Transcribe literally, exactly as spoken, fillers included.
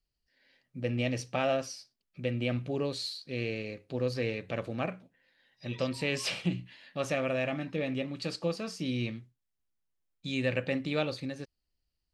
Vendían espadas, vendían puros, eh, puros de, para fumar. Sí, sí. Entonces, o sea, verdaderamente vendían muchas cosas y, y de repente iba a los fines de